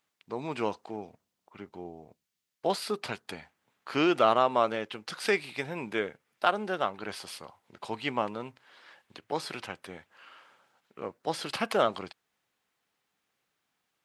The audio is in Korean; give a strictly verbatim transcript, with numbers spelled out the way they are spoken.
너무 좋았고 그리고 버스 탈 때 그 나라만의 좀 특색이긴 했는데 다른 데는 안 그랬었어. 근데 거기만은 이제 버스를 탈 때 어 버스를 탈 때는 안 그랬